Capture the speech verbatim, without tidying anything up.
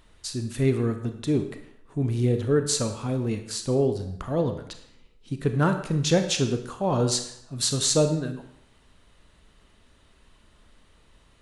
in favor of the Duke, whom he had heard so highly extolled in Parliament, he could not conjecture the cause of so sudden an